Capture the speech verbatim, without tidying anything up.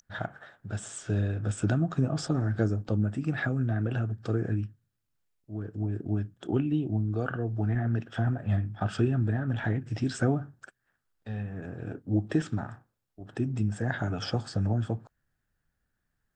حق. بس بس ده ممكن يأثر على كذا، طب ما تيجي نحاول نعملها بالطريقة دي، و و وتقول لي ونجرب ونعمل، فاهمة؟ يعني حرفيا بنعمل حاجات كتير سوا. آه وبتسمع وبتدي مساحة للشخص ان هو يفكر.